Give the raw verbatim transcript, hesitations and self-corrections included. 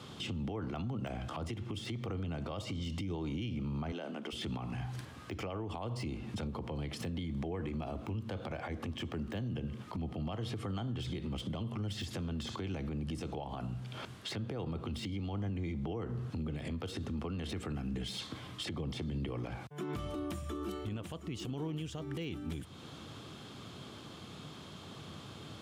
Simbol namun haji pusi permina gasi G D O I maila na dosimana. Declaro haji jang ko pamextendi board ima apunta para acting superintendent como pomara se Fernandes get mas dangkul na sistema de eskwela guni giza guahan. Sampai o makonsigi mo na new board nguna embassy tempon na si Fernandes sigon si Mendiola. Yun na fatwi sa Moro News Update.